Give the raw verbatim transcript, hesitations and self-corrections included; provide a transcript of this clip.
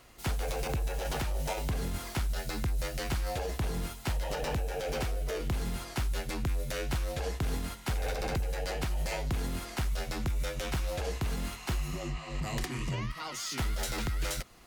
House music.